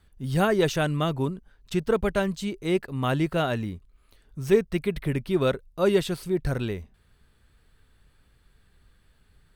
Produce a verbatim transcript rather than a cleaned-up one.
ह्या यशांमागून चित्रपटांची एक मालिका आली, जे तिकीट खिडकीवर अयशस्वी ठरले.